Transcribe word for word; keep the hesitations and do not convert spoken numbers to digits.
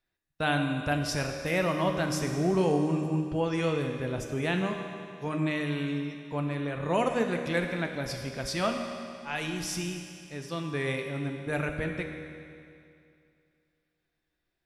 tan, tan certero, ¿no? Tan seguro un, un podio de, del asturiano. Con el, con el error de Leclerc en la clasificación, ahí sí es donde, donde de repente